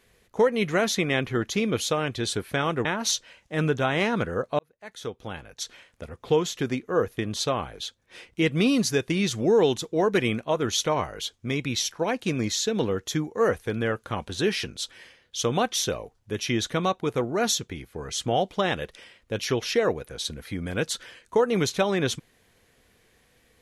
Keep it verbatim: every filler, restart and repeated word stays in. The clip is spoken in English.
Courtney Dressing and her team of scientists have found a mass and the diameter of exoplanets that are close to the Earth in size. It means that these worlds orbiting other stars may be strikingly similar to Earth in their compositions, so much so that she has come up with a recipe for a small planet that she'll share with us in a few minutes. Courtney was telling us